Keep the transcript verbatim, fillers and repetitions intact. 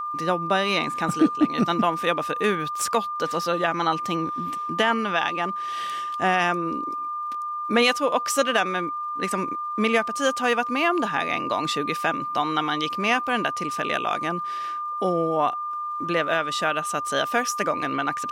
jobba i regeringskansliet längre, utan de får jobba för utskottet och så gör man allting den vägen. Um, men jag tror också det där med liksom, Miljöpartiet har ju varit med om det här en gång tjugo femton när man gick med på den där tillfälliga lagen och blev överkörda så att säga första gången men accepterade